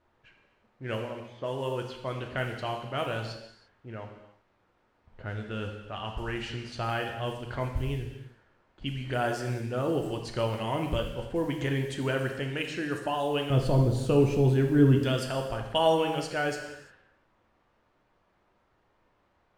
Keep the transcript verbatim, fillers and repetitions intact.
you know, when I'm solo, it's fun to kind of talk about as, you know, kind of the, the operations side of the company to keep you guys in the know of what's going on. But before we get into everything, make sure you're following us on the socials. It really does help by following us, guys.